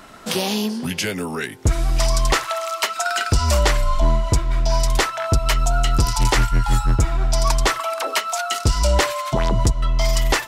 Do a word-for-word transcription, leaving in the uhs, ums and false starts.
Game. Regenerate.